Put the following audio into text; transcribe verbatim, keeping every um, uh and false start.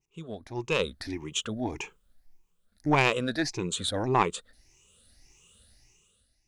He walked all day till he reached a wood, where in the distance he saw a light.